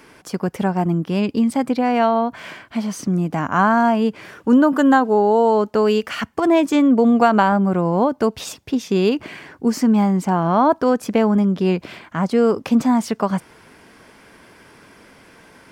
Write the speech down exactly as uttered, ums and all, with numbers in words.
지고 들어가는 길 인사드려요 하셨습니다. 아, 이 운동 끝나고 또 이 가뿐해진 몸과 마음으로 또 피식피식 웃으면서 또 집에 오는 길 아주 괜찮았을 것 같습니다.